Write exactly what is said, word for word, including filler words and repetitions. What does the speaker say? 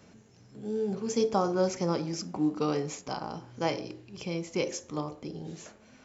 mm who say toddlers cannot use Google and stuff like you can still explore things